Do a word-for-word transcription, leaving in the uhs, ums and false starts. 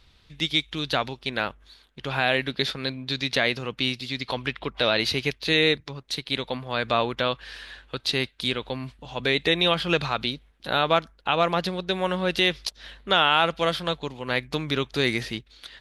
দিকে একটু যাব কিনা, একটু হায়ার এডুকেশনে যদি যাই, ধরো পিএইচডি যদি কমপ্লিট করতে পারি সেক্ষেত্রে হচ্ছে কিরকম হয়, বা ওটাও হচ্ছে কিরকম হবে, এটা নিয়ে আসলে ভাবি। আবার আবার মাঝে মধ্যে মনে হয় যে না, আর পড়াশোনা করব না, একদম বিরক্ত হয়ে গেছি।